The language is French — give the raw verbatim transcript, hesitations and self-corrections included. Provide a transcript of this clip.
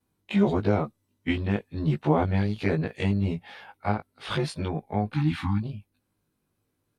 Kuroda, une nippo-américaine, est née à Fresno en Californie.